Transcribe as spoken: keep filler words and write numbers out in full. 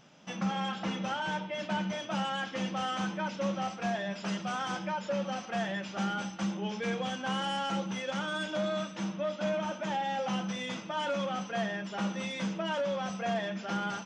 Quemba, quemba, quemba, quemba, com toda pressa, quemba, com toda pressa. O meu anal tirando, pousou a vela, disparou a pressa, disparou a pressa.